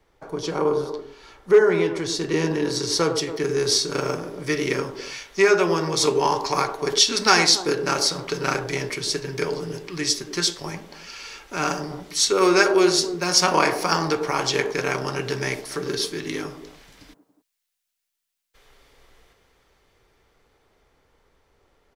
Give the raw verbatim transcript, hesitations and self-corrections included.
Which I was very interested in as the subject of this uh, video. The other one was a wall clock, which is nice, but not something I'd be interested in building, at least at this point. Um, so that was, that's how I found the project that I wanted to make for this video.